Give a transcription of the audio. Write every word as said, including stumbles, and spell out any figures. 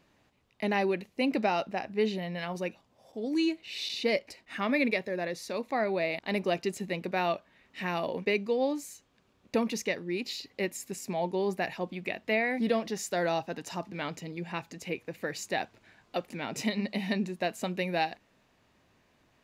And I would think about that vision and I was like, holy shit, how am I gonna get there? That is so far away. I neglected to think about how big goals don't just get reached, it's the small goals that help you get there. You don't just start off at the top of the mountain, you have to take the first step up the mountain. And that's something that